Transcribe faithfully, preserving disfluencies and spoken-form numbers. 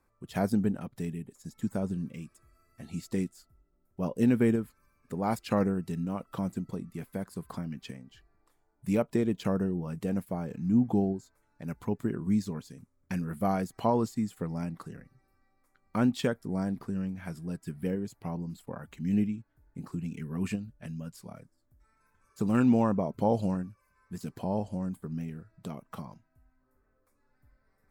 which hasn't been updated since two thousand eight, and he states, while innovative, the last charter did not contemplate the effects of climate change. The updated charter will identify new goals and appropriate resourcing and revise policies for land clearing. Unchecked land clearing has led to various problems for our community, including erosion and mudslides. To learn more about Paul Horn, visit paul horn for mayor dot com.